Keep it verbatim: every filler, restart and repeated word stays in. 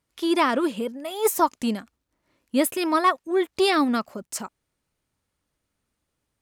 किराहरू हेर्नै सक्तिनँ। यसले मलाई उल्टी आउन खोज्छ।